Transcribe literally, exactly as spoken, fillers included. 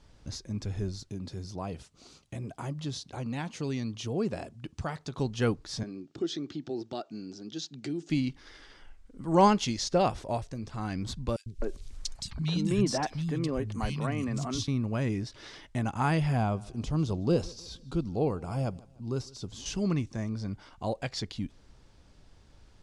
into his into his life, and I'm just I naturally enjoy that practical jokes and pushing people's buttons and just goofy, raunchy stuff oftentimes. But, but to me, to me that stimulates my brain in unseen ways. And I have, in terms of lists, good Lord, I have lists of so many things, and I'll execute